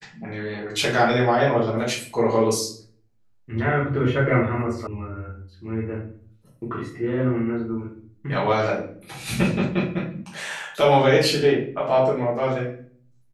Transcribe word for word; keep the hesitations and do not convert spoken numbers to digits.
يعني بتشجع نادي معين ولا مالكش في الكورة خالص؟ يعني انا كنت بشجع محمد صلاح، اسمه ايه ده، وكريستيانو والناس دول. يا ولد. طب ما بقتش ليه؟ قطعت الموضوع ليه؟